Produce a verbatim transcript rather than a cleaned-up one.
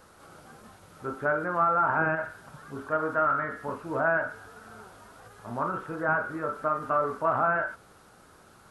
जो चलने वाला है उसका भी तरह अनेक पशु है। मनुष्य जाति अत्यंत अल्प है।